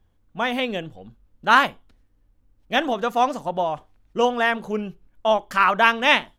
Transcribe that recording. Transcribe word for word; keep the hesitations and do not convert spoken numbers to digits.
ไม่ให้เงินผมได้งั้นผมจะฟ้องสคบโรงแรมคุณออกข่าวดังแน่